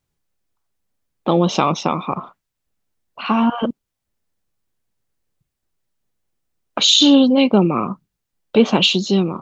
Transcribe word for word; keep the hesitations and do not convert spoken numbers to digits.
等我想想哈，他是那个吗？悲惨世界吗？